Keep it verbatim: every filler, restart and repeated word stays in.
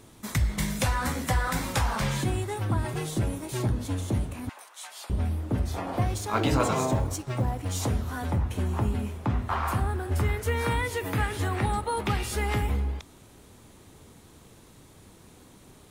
아기 사자.